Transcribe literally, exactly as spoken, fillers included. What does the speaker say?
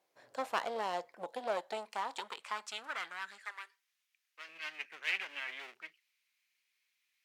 Có phải là một cái lời tuyên cáo chuẩn bị khai chiến với Đài Loan hay không anh? Vâng, tôi thấy rằng là dù cái